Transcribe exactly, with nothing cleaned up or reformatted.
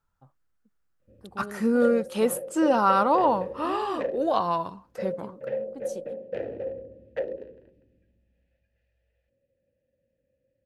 아, 그거는 그 게스트 알아? 우와, 대박. 대박. 그치?